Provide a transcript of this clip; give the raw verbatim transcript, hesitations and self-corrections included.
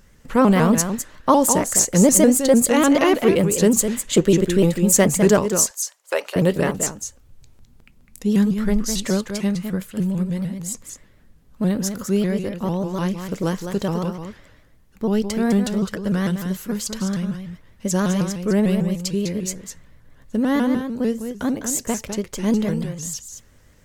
Pronouns, all sex in this instance and every instance, should be between consenting adults. Thank you in advance. The young prince stroked him for a few more minutes. When it was clear that all life had left the dog, the boy turned to look at the man for the first time, his eyes brimming with tears. The man with unexpected tenderness.